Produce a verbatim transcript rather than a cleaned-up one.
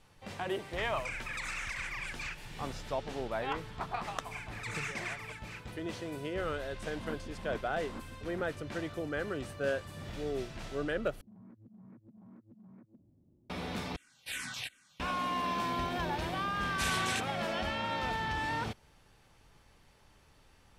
How do you feel? Unstoppable, baby. Finishing here at San Francisco Bay, we made some pretty cool memories that we'll remember.